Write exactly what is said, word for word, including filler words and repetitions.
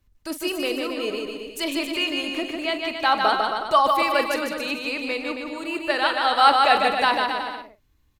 ਤੁਸੀਂ ਮੈਨੂੰ ਮੇਰੇ ਚਹੇਤੇ ਲੇਖਕ ਦੀਆਂ ਕਿਤਾਬਾਂ ਤੋਹਫ਼ੇ ਵਜੋਂ ਦੇ ਕੇ ਮੈਨੂੰ ਪੂਰੀ ਤਰ੍ਹਾਂ ਅਵਾਕ ਕਰ ਦਿੱਤਾ ਹੈ।